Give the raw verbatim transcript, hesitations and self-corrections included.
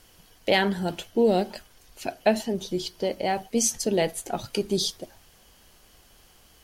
Bernhard Burg veröffentlichte er bis zuletzt auch Gedichte.